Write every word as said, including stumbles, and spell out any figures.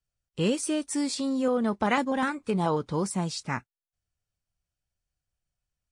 衛星通信用のパラボラアンテナを搭載した。